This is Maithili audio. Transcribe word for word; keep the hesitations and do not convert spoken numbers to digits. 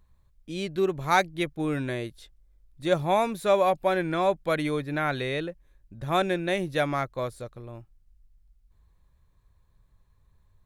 ई दुर्भाग्यपूर्ण अछि जे हमसभ अपन नव परियोजनालेल धन नहि जमा कऽ सकलहुँ।